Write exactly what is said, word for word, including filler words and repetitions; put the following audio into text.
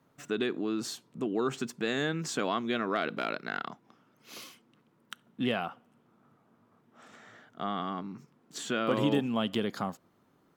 that it was the worst it's been, so I'm going to write about it now. Yeah. Um. So, but he didn't, like, get a conf-